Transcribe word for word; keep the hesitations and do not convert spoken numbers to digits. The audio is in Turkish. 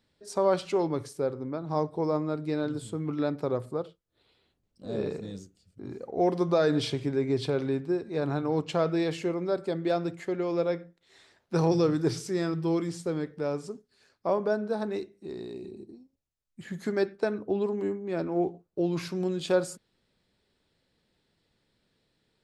Savaşçı olmak isterdim ben. Halkı olanlar Hı genelde hı. sömürülen taraflar. Evet, Ee, ne yazık ki. e, Orada da aynı şekilde geçerliydi. Yani hani o çağda yaşıyorum derken bir anda köle olarak da Hı hı. olabilirsin. Yani doğru istemek lazım. Ama ben de hani e, hükümetten olur muyum? Yani o oluşumun içerisinde